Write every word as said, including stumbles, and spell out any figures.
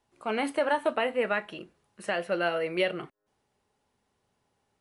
Con este brazo parece Bucky, o sea, el soldado de invierno.